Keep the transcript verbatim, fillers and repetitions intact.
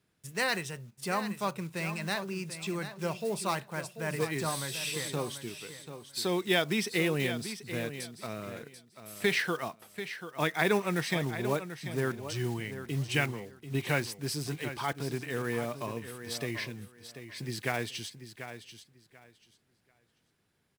That is a dumb fucking thing, and that leads to a, the whole side quest that is dumb as shit. So stupid. So yeah, these aliens that uh, fish her up. Like I don't understand what they're doing in general, because this isn't a populated area of the station. So these guys just these guys just these guys just.